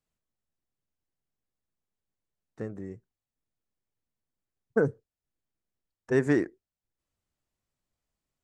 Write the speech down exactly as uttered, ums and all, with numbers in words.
Entendi. Teve.